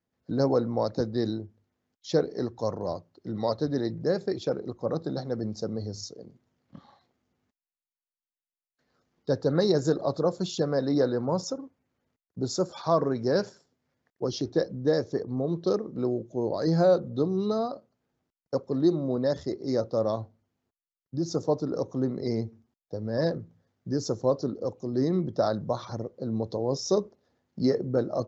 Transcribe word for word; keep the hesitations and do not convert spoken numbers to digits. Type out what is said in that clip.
اللي هو المعتدل شرق القارات، المعتدل الدافئ شرق القارات اللي احنا بنسميه الصين. تتميز الأطراف الشمالية لمصر بصيف حار جاف وشتاء دافئ ممطر لوقوعها ضمن إقليم مناخي إيه يا ترى؟ دي صفات الإقليم إيه؟ تمام، دي صفات الإقليم بتاع البحر المتوسط، يقبل